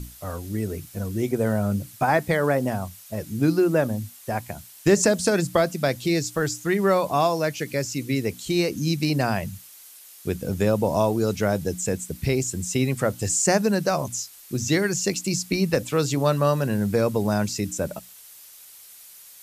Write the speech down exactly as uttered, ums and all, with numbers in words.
are really in a league of their own. Buy a pair right now at lululemon dot com. This episode is brought to you by Kia's first three-row all-electric S U V, the Kia E V nine, with available all-wheel drive that sets the pace and seating for up to seven adults, with zero to sixty speed that throws you one moment and available lounge seats that